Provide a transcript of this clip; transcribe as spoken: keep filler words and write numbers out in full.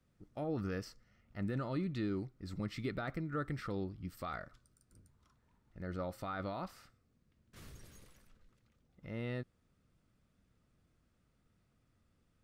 all of this, and then all you do is once you get back into direct control, you fire. And there's all five off. And